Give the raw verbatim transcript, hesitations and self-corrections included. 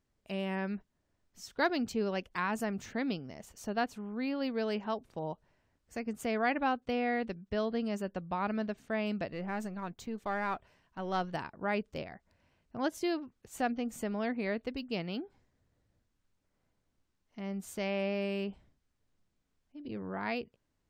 am scrubbing to, like as I'm trimming this. So that's really, really helpful. Because I can say right about there, the building is at the bottom of the frame, but it hasn't gone too far out. I love that right there. Now let's do something similar here at the beginning. And say maybe right